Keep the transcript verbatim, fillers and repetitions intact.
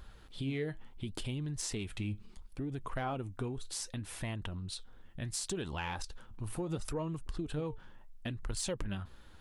Here he came in safety through the crowd of ghosts and phantoms, and stood at last before the throne of Pluto and Proserpina.